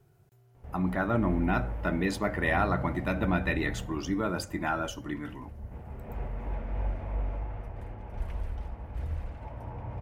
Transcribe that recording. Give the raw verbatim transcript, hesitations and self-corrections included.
Amb cada nounat també es va crear la quantitat de matèria explosiva destinada a suprimir-lo.